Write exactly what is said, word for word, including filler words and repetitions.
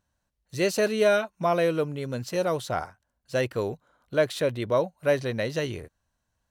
जेसेरीआ मालयालमनि मोनसे रावसा जायखौ लक्षद्वीपआव रायज्लायनाय जायो।